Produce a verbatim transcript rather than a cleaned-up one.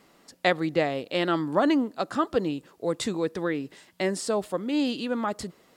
every day, and I'm running a company or two or three. And so for me, even my to